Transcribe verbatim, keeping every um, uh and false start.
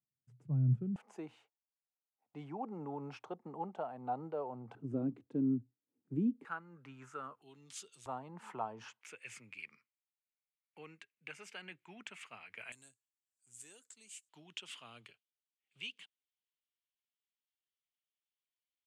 zweiundfünfzig. Die Juden nun stritten untereinander und sagten: Wie kann dieser uns sein Fleisch zu essen geben? Und das ist eine gute Frage, eine wirklich gute Frage. Wie kann